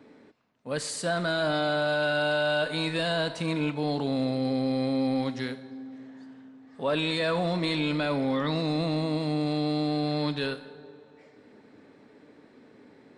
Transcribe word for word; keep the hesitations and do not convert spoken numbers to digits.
والسماء ذات البروج واليوم الموعود